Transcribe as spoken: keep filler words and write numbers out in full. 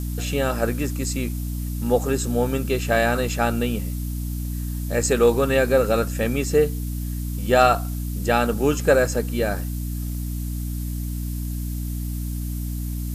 फरमाइशियाँ हरगिज़ किसी मुखलिस मोमिन के शायान शान नहीं हैं। ऐसे लोगों ने अगर गलत फहमी से या जानबूझकर ऐसा किया है